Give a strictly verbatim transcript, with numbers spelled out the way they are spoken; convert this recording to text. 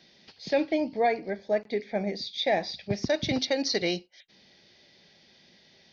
Something bright reflected from his chest with such intensity.